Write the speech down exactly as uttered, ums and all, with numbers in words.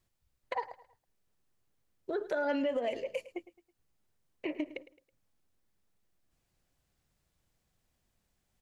Justo donde duele.